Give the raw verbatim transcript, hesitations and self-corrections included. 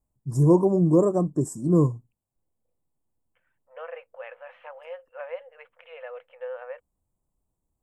Llevó como un gorro campesino. No recuerdo esa wea. A ver, descríbela porque no. A ver.